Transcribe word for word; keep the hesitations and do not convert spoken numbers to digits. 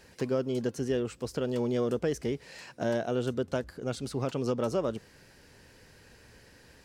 tygodni i decyzja już po stronie Unii Europejskiej, ale żeby tak naszym słuchaczom zobrazować,